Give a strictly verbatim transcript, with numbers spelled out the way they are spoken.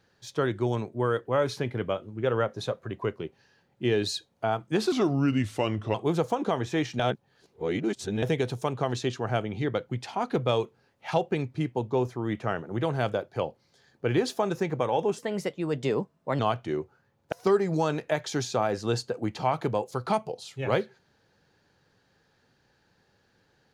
started going where, where I was thinking about, and we got to wrap this up pretty quickly, is um, this is a really fun con- It was a fun conversation. Now, well, you do, and I think it's a fun conversation we're having here, but we talk about helping people go through retirement. We don't have that pill. But it is fun to think about all those things that you would do or not do. The thirty-one exercise list that we talk about for couples, yes. right?